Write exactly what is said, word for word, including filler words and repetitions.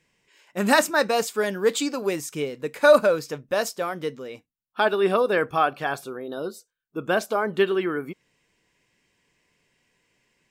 And that's my best friend, Richie the Whiz Kid, the co-host of Best Darn Diddly. Hi diddly ho there, podcast arenas. The Best Darn Diddly review